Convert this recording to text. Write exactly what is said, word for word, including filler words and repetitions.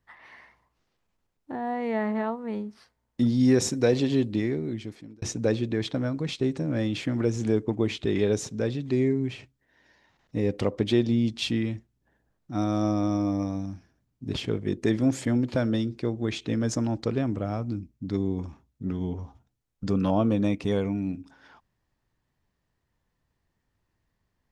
Ai, ai, realmente. E a Cidade de Deus, o filme da Cidade de Deus também eu gostei também. Os filmes brasileiros que eu gostei era Cidade de Deus, é, Tropa de Elite. ah, Deixa eu ver. Teve um filme também que eu gostei, mas eu não tô lembrado do, do, do nome, né? Que era um.